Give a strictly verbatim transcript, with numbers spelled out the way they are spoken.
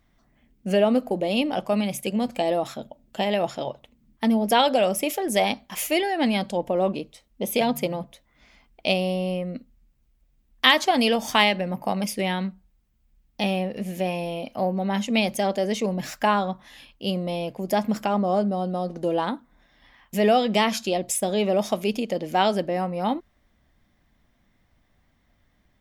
ולא מקובעים על כל מיני סטיגמות כאלה או, אחר, כאלה או אחרות. אני רוצה רגע להוסיף על זה, אפילו אם אני אנתרופולוגית, בשיא הרצינות, עד שאני לא חיה במקום מסוים, ו... או ממש מייצרת איזשהו מחקר עם קבוצת מחקר מאוד מאוד מאוד גדולה, ולא הרגשתי על בשרי ולא חוויתי את הדבר הזה ביום יום,